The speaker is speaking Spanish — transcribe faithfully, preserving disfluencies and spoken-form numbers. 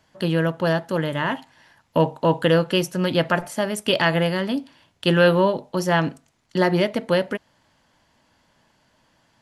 que yo lo pueda tolerar o, o creo que esto no, y aparte sabes que agrégale que luego, o sea, la vida te puede